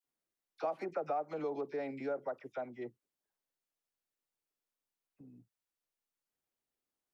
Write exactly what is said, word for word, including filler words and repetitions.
काफ़ी तादाद में लोग होते हैं इंडिया और पाकिस्तान के। हुँ।